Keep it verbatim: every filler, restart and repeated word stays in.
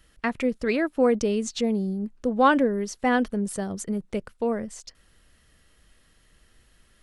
After three or four days' journeying, the wanderers found themselves in a thick forest.